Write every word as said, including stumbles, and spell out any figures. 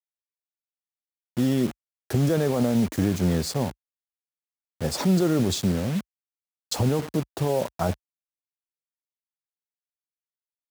이 등잔에 관한 규례 중에서 삼 절을 보시면 저녁부터